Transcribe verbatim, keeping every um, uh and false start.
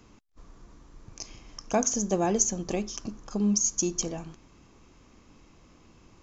как создавались саундтреки к мстителям